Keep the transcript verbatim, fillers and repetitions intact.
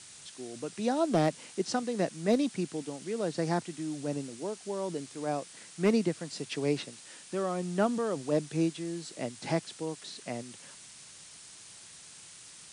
school. But beyond that, it's something that many people don't realize they have to do when in the work world and throughout many different situations. There are a number of web pages and textbooks and